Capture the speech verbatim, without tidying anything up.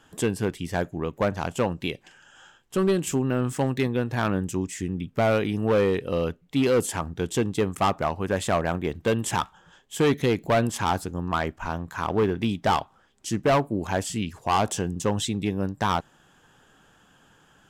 政策题材股的观察重点。中电、储能、风电跟太阳能族群礼拜二因为呃第二场的政见发表会在下午两点登场，所以可以观察整个买盘卡位的力道。指标股还是以华城、中信电跟大